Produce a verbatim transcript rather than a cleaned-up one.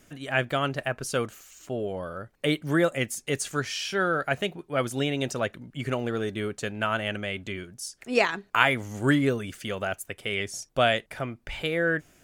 I've gone to episode four. It real it's it's for sure. I think I was leaning into like you can only really do it to non-anime dudes. Yeah. I really feel that's the case. But compared